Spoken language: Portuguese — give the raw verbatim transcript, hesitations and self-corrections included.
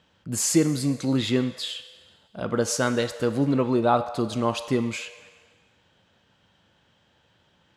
de sermos inteligentes, abraçando esta vulnerabilidade que todos nós temos